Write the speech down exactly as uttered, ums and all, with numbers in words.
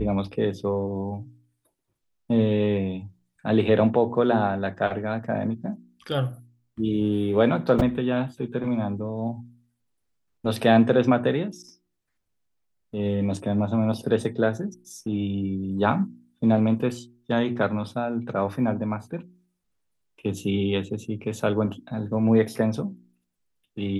Digamos que eso eh, aligera un poco la, la carga académica. Claro. Y bueno, actualmente ya estoy terminando, nos quedan tres materias, eh, nos quedan más o menos trece clases y ya, finalmente es ya dedicarnos al trabajo final de máster, que sí, ese sí que es algo, algo muy extenso y